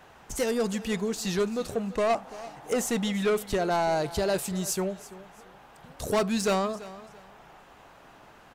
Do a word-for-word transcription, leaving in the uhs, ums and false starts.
extérieur du pied gauche si je ne me trompe pas. Et c'est Bibilov qui a la, qui a la finition. trois buts à un.